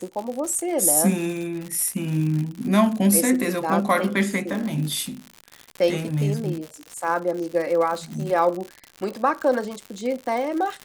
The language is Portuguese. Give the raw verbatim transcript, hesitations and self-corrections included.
assim como você, né. Sim, sim. Não, com Esse certeza, eu cuidado concordo tem que ter. perfeitamente. Tem que Tem ter mesmo. mesmo, sabe, amiga. Eu acho que é algo muito bacana, a gente podia até marcar